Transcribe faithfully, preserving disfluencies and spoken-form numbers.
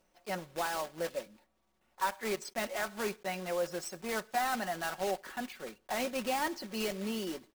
and while living. After he had spent everything, there was a severe famine in that whole country, and he began to be in need.